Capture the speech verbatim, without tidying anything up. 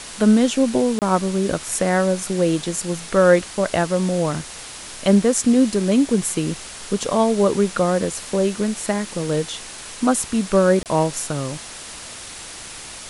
The miserable robbery of Sarah's wages was buried forevermore, and this new delinquency, which all would regard as flagrant sacrilege, must be buried also.